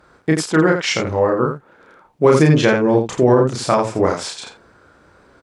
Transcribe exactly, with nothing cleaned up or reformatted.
Its direction, however, was in general toward the southwest.